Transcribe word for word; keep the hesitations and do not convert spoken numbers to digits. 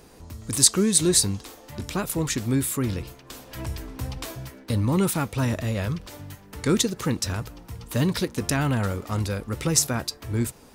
With the screws loosened, the platform should move freely. In Monofab Player A M, go to the Print tab, then click the down arrow under Replace V A T, Move